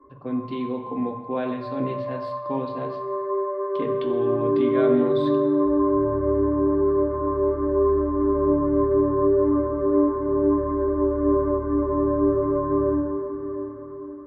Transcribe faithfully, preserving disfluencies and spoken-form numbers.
contigo, como cuáles son esas cosas que tú, digamos,